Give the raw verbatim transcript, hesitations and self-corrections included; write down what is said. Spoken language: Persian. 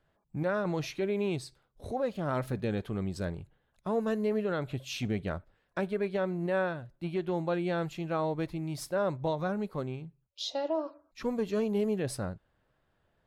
نه مشکلی نیست، خوبه که حرف دلتون رو میزنین، اما من نمیدونم که چی بگم. اگه بگم نه دیگه دنبال یه همچین روابطی نیستم باور میکنین؟ چرا؟ چون به جایی نمیرسن.